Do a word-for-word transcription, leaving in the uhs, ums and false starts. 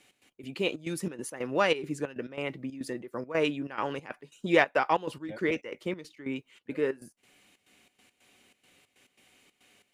if you can't use him in the same way, if he's going to demand to be used in a different way, you not only have to you have to almost recreate that chemistry because